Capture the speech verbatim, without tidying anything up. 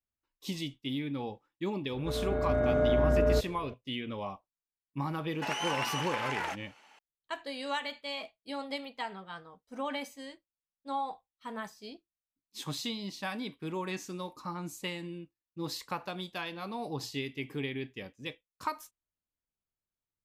記事っていうのを読んで面白かったって言わせてしまうっていうのは学べるところはすごいあるよね。あと言われて読んでみたのがあのプロレスの話。初心者にプロレスの観戦の仕方みたいなのを教えてくれるってやつで、かつ